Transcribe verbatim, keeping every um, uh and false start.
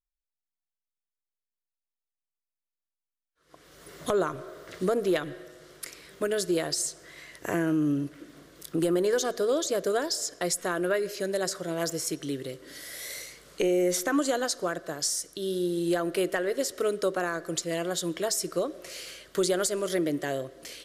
Hola, buen día. Buenos días. Um, bienvenidos a todos y a todas a esta nueva edición de las Jornadas de S I C Libre. Eh, estamos ya en las cuartas y, aunque tal vez es pronto para considerarlas un clásico, pues ya nos hemos reinventado.